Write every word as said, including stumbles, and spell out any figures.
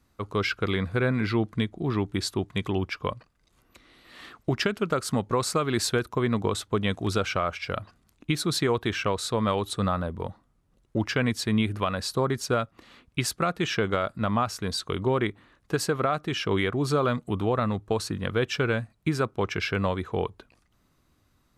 Škrlin Hren, župnik u župi Stupnik Lučko. U četvrtak smo proslavili svetkovinu Gospodnjeg uzašašća. Isus je otišao svome Ocu na nebo. Učenici njih dvanaestorica ispratiše ga na Maslinskoj gori, te se vratiše u Jeruzalem u dvoranu posljednje večere i započeše novi hod.